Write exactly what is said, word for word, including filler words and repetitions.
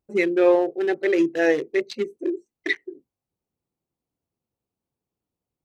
haciendo una peleita de, de chistes.